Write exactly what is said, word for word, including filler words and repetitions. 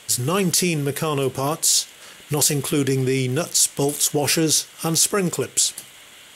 There's nineteen Meccano parts, not including the nuts, bolts, washers and spring clips.